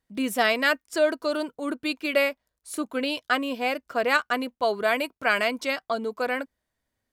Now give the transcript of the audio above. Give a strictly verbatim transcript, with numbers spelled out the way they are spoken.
डिझायनांत चड करून उडपी किडे, सुकणीं आनी हेर खऱ्या आनी पौराणीक प्राण्यांचें अनुकरण